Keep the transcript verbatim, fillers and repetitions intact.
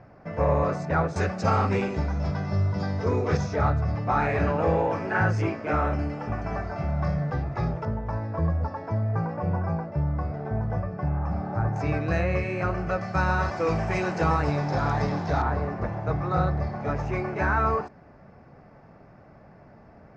Poor Scouser Tommy, who was shot by an old Nazi gun. As he lay on the battlefield dying, dying, dying, with the blood gushing out.